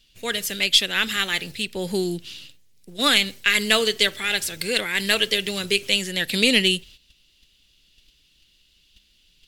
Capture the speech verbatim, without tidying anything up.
important to make sure that I'm highlighting people who, one, I know that their products are good, or I know that they're doing big things in their community.